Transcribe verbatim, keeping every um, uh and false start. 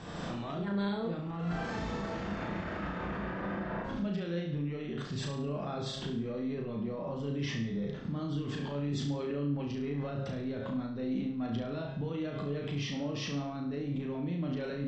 یمن مجله دنیای اقتصاد را از استودیوهای رادیو آزادی شنیده. من ذوالفقار اسماعیلیان مجری و تهیه کننده این مجله با یکایک شما شنونده گرامی مجله